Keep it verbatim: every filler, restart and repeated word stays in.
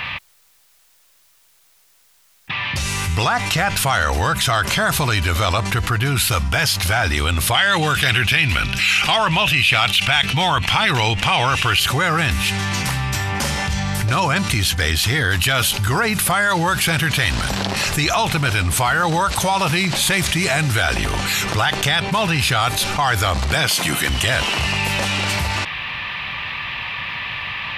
Black Cat Fireworks are carefully developed to produce the best value in firework entertainment. Our multi-shots pack more pyro power per square inch. No empty space here, just great fireworks entertainment. The ultimate in firework quality, safety, and value. Black Cat multi-shots are the best you can get.